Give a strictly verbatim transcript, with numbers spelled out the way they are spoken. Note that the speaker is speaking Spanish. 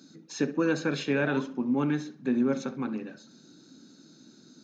Se puede hacer llegar a los pulmones de diversas maneras.